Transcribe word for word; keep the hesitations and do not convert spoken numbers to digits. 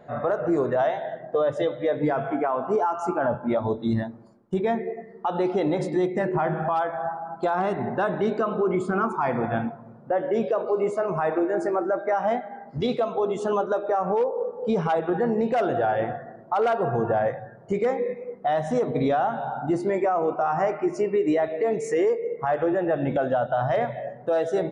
अपरत भी हो जाए तो ऐसे अपक्रिया भी आपकी क्या होती है, आक्सीकरण अपक्रिया होती है। ठीक है, अब देखिए नेक्स्ट देखते हैं थर्ड पार्ट क्या है, the decomposition of hydrogen. The decomposition of hydrogen से मतलब क्या है, डीकम्पोजिशन मतलब क्या हो कि हाइड्रोजन निकल जाए, अलग हो जाए। ठीक है, ऐसी अपक्रिया जिसमें क्या होता है, किसी भी रिएक्टेंट से हाइड्रोजन जब निकल जाता है तो ऐसे